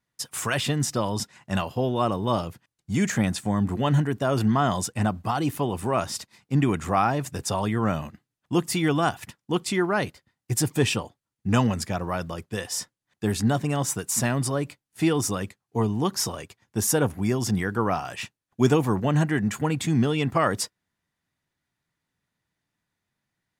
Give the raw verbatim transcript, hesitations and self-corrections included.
fresh installs, and a whole lot of love, you transformed one hundred thousand miles and a body full of rust into a drive that's all your own. Look to your left. Look to your right. It's official. No one's got a ride like this. There's nothing else that sounds like, feels like, or looks like the set of wheels in your garage. With over one hundred twenty-two million parts,